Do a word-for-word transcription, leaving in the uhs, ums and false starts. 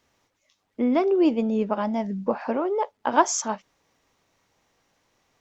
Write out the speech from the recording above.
Llan widen yebɣan ad buḥrun ɣas ɣef